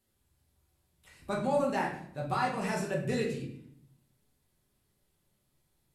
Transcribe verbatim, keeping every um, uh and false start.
But more than that, the Bible has an ability